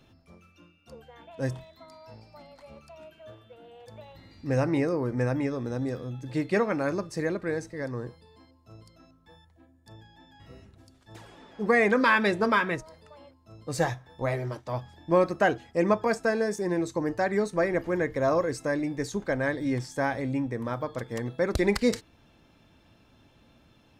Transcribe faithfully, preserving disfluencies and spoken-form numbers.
Ahí. Me da miedo, güey. Me da miedo, me da miedo. Que quiero ganar. La, sería la primera vez que gano, eh. Güey, no mames, no mames. O sea, güey, me mató. Bueno, total, el mapa está en, las, en los comentarios. Vayan y apoyen al creador. Está el link de su canal y está el link de mapa para que vean. Pero tienen que...